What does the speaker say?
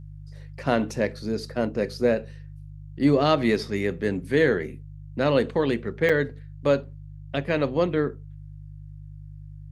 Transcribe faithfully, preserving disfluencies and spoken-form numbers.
context this, context that. You obviously have been very, not only poorly prepared, but I kind of wonder